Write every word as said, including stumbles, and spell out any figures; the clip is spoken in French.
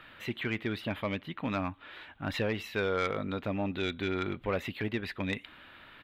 Sécurité aussi informatique, on a un, un service euh, notamment de, de pour la sécurité parce qu'on est